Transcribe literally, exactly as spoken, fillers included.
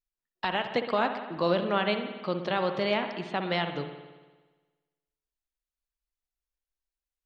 Arartekoak gobernuaren kontraboterea izan behar du.